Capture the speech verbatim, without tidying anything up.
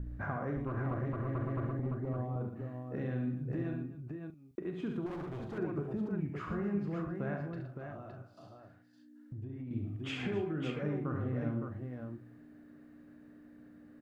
how Abraham hated God, and then then it's just a wonderful study. But then when you translate that to us, the children of Abraham